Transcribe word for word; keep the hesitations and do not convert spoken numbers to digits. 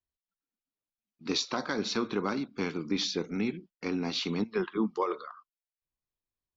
Destaca el seu treball per discernir el naixement del riu Volga.